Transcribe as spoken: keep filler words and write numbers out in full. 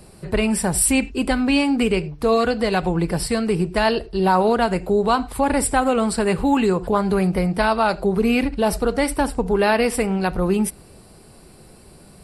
Prensa S I P y también director de la publicación digital La Hora de Cuba, fue arrestado el once de julio cuando intentaba cubrir las protestas populares en la provincia